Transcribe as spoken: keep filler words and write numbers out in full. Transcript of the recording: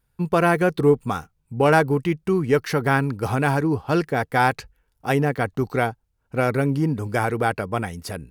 परम्परागत रूपमा, बडागुटिट्टू यक्षगान गहनाहरू हल्का काठ, ऐनाका टुक्रा र रङ्गीन ढुङ्गाहरूबाट बनाइन्छन्।